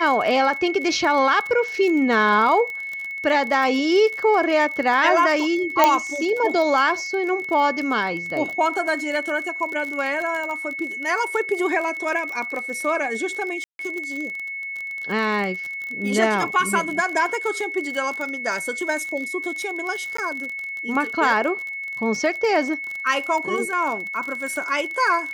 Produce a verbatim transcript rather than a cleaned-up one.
Não, ela tem que deixar lá pro final, pra daí correr atrás, ela, daí tá ó, em cima por, do laço e não pode mais. Daí. Por conta da diretora ter cobrado ela, ela foi pedir, ela foi pedir o relatório à, à professora justamente naquele dia. Ai, e não, já tinha passado não. da data que eu tinha pedido ela pra me dar. Se eu tivesse consulta, eu tinha me lascado. Mas entendeu? Claro, com certeza. Aí, conclusão, a professora... Aí tá,